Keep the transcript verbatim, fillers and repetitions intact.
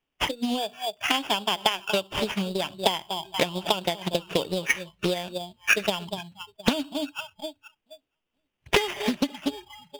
是因为他想把大哥劈成两半，然后放在他的左右手边，是这样吗？嗯嗯嗯，